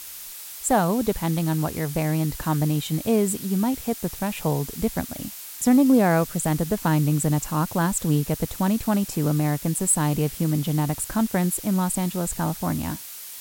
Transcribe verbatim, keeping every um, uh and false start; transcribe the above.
So, depending on what your variant combination is, you might hit the threshold differently. Cernigliaro presented the findings in a talk last week at the twenty twenty-two American Society of Human Genetics Conference in Los Angeles, California.